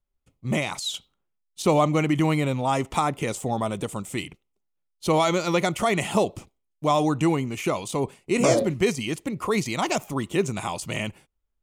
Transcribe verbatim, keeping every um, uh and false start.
mass. So I'm going to be doing it in live podcast form on a different feed. So I'm like, I'm trying to help while we're doing the show. So it has right. been busy. It's been crazy. And I got three kids in the house, man.